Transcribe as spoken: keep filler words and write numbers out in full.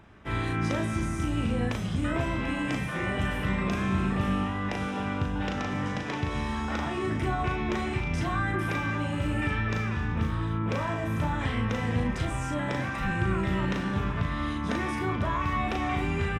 Just to see if you'll be there for me. Are you gonna make time for me? What if I then disappear? Years go by and you